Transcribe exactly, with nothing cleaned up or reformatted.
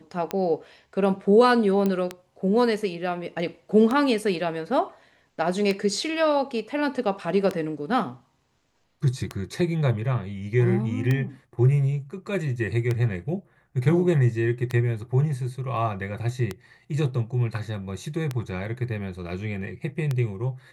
못하고 그런 보안 요원으로 공원에서 일하면, 아니, 공항에서 일하면서 나중에 그 실력이 탤런트가 발휘가 되는구나. 그치. 그 책임감이랑 이 이결을, 이 일을 아, 본인이 끝까지 이제 해결해내고, 어, 결국에는 이제 이렇게 되면서 본인 스스로, 아, 내가 다시 잊었던 꿈을 다시 한번 시도해보자. 이렇게 되면서 나중에는 해피엔딩으로